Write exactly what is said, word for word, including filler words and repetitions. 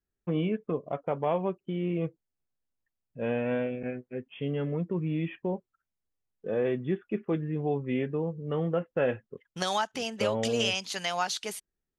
Com isso, acabava que é, tinha muito risco é, disso que foi desenvolvido não dar certo. Não atender o Então, cliente, né? Eu acho que esse